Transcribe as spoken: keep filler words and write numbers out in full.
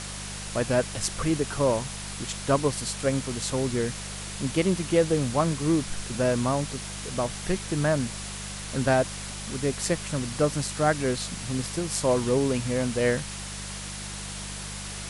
By that esprit de corps, which doubles the strength of the soldier, and getting together in one group to the amount of about fifty men, and that, with the exception of a dozen stragglers whom we still saw rolling here and there,